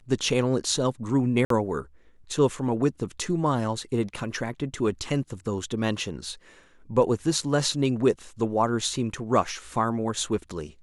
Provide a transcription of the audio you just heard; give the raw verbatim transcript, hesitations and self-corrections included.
The channel itself grew narrower, till from a width of two miles it had contracted to a tenth of those dimensions. But with this lessening width the waters seemed to rush far more swiftly.